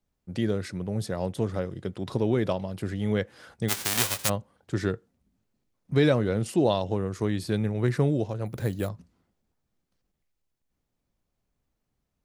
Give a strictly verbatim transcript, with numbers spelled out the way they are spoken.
地的什么东西，然后做出来有一个独特的味道嘛，就是因为那个水里好像就是微量元素啊，或者说一些那种微生物好像不太一样。